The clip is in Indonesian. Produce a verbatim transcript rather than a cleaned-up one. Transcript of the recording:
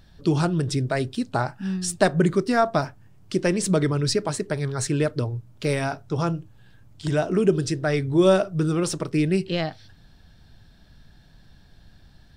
Tuhan mencintai kita, hmm. step berikutnya apa? Kita ini sebagai manusia pasti pengen ngasih lihat dong. Kayak Tuhan, gila lu udah mencintai gue bener-bener seperti ini. Yeah.